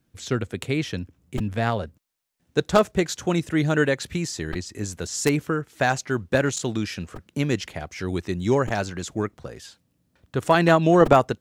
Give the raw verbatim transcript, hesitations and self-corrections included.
certification invalid. The ToughPix twenty-three hundred X P series is the safer, faster, better solution for image capture within your hazardous workplace. To find out more about the